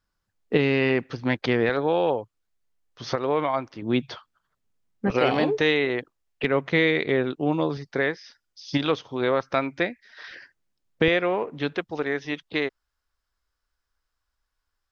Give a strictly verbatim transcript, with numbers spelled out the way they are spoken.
Eh, pues me quedé algo, pues algo antiguito. Ok. Realmente creo que el uno, dos y tres sí los jugué bastante, pero yo te podría decir que